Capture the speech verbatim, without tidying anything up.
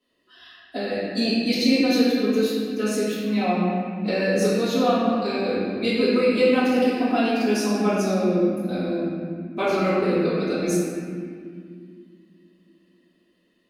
E, i jeszcze jedna rzecz, bo też teraz sobie przypomniałam. E, zauważyłam, e, jakby, bo ja gram w takie kampanie, które są bardzo, e, bardzo roleplayingowe, tam jest